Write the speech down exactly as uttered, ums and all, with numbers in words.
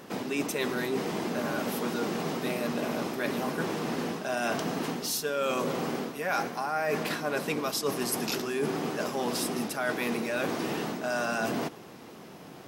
lead tambourine uh, for the band uh, Brett Yonker. Uh, so, yeah, I kind of think of myself as the glue that holds the entire band together. Uh,